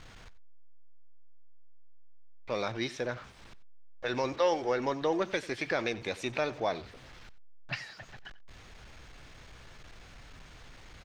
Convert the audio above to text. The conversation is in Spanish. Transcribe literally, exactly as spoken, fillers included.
Son las vísceras. El mondongo, el mondongo específicamente, así tal cual.